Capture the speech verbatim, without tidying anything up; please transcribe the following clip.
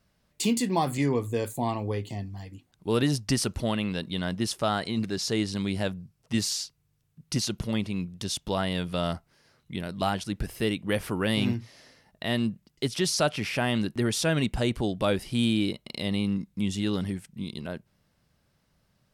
tinted my view of the final weekend, maybe. Well, it is disappointing that, you know, this far into the season we have this disappointing display of, uh, you know, largely pathetic refereeing. Mm. And it's just such a shame that there are so many people, both here and in New Zealand, who've, you know,